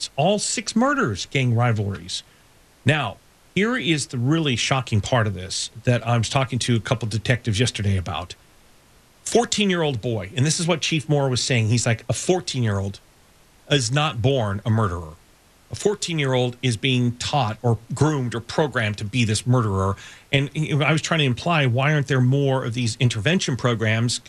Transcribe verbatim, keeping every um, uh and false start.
all six murders, gang rivalries. Now, here is the really shocking part of this that I was talking to a couple detectives yesterday about. fourteen-year-old boy, and this is what Chief Moore was saying. He's like, a fourteen-year-old is not born a murderer. A fourteen-year-old is being taught or groomed or programmed to be this murderer. And I was trying to imply, why aren't there more of these intervention programs